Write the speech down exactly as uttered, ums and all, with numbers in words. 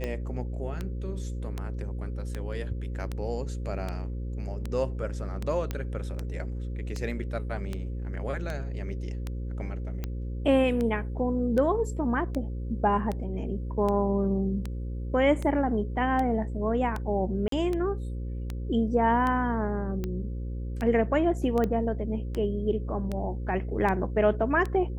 Eh, ¿como cuántos tomates o cuántas cebollas picas vos para como dos personas, dos o tres personas, digamos, que quisiera invitar a mi, a mi abuela y a mi tía a comer también? Eh, mira, con dos tomates vas a tener, y con puede ser la mitad de la cebolla o menos, y ya el repollo sí vos ya lo tenés que ir como calculando, pero tomates